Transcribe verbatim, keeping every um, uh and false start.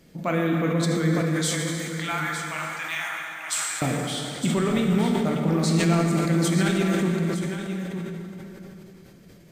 Para el propósito de investigación claves para obtener resultados. Y por lo mismo, tal como lo señalaba el fiscal nacional y en el